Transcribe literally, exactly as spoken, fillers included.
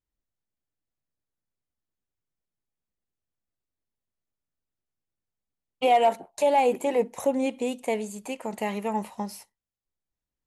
Et alors, quel a été le premier pays que tu as visité quand tu es arrivé en France?